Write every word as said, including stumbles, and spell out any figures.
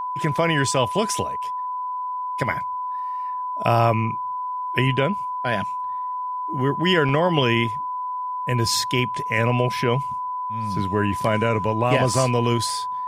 making fun of yourself looks like. Come on. Um, are you done? I am. We're, we are normally an escaped animal show. Mm. This is where you find out about llamas yes. on the loose.